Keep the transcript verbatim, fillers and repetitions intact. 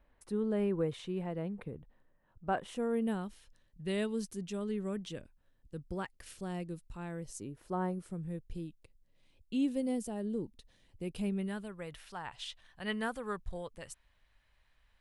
still lay where she had anchored, but sure enough, there was the Jolly Roger, the black flag of piracy flying from her peak. Even as I looked, there came another red flash, and another report that